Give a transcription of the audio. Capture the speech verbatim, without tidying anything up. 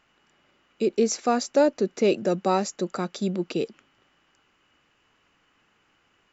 it is faster to take the bus to Kaki Bukit